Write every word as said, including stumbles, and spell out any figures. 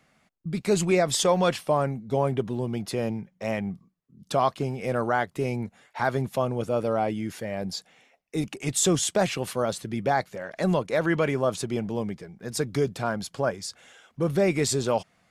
because we have so much fun going to Bloomington and talking, interacting, having fun with other I U fans. It, it's so special for us to be back there. And look, everybody loves to be in Bloomington. It's a good times place. But Vegas is a